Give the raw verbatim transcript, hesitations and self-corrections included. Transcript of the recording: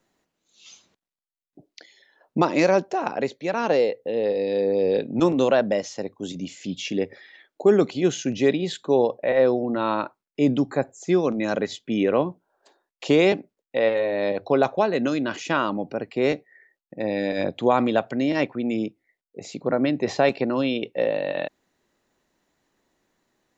Ma in realtà respirare, ehm, non dovrebbe essere così difficile. Quello che io suggerisco è una educazione al respiro che ehm, con la quale noi nasciamo perché, ehm, tu ami l'apnea e quindi sicuramente sai che noi, ehm